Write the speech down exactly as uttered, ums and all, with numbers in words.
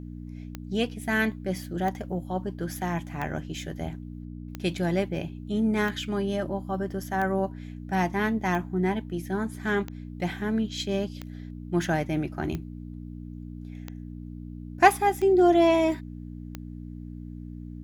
یک زن به صورت عقاب دو سر طراحی شده که جالبه این نقش مایه عقاب دو سر رو بعداً در هنر بیزانس هم به همین شکل مشاهده می‌کنیم. پس از این دوره